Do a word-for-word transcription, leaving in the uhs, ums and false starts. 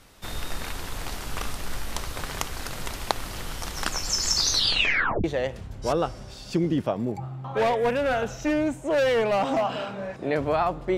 谁？完了，兄弟反目，我我真的心碎了。你不要逼。